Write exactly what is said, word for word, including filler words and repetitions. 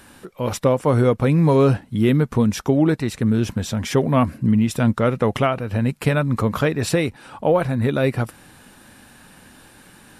og stoffer hører på ingen måde hjemme på en skole. Det skal mødes med sanktioner. Ministeren gør det dog klart, at han ikke kender den konkrete sag, og at han heller ikke har